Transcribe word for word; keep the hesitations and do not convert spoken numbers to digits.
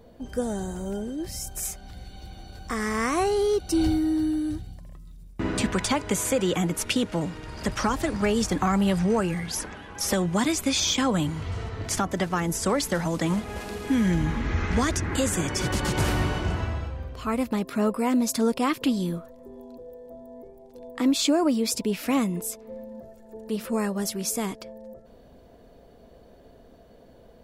Ghosts? I do. To protect the city and its people, the prophet raised an army of warriors. So what is this showing? It's not the divine source they're holding. Hmm, what is it? Part of my program is to look after you. I'm sure we used to be friends before I was reset.